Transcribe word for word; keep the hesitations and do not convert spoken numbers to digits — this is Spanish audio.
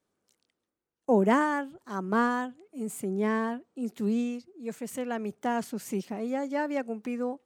orar, amar, enseñar, instruir y ofrecer la amistad a sus hijas. Ella ya había cumplido